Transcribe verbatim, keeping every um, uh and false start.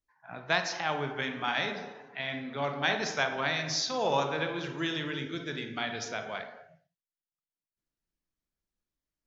Uh, that's how we've been made, and God made us that way and saw that it was really, really good that He'd made us that way.